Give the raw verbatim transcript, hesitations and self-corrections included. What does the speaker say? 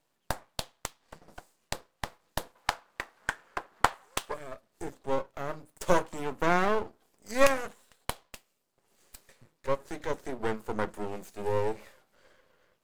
Well, it's what I'm talking about. Yes! Gutsy, gutsy win for my Bruins today.